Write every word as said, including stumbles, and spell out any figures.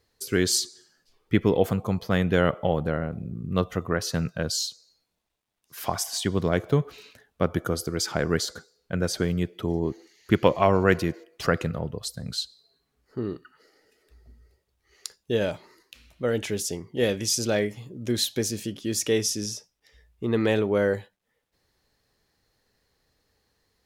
industries, people often complain they're, oh, they're not progressing as fast as you would like to, but because there is high risk. And that's where you need to, people are already tracking all those things. Hmm. Yeah, very interesting. Yeah, this is like those specific use cases in a mail where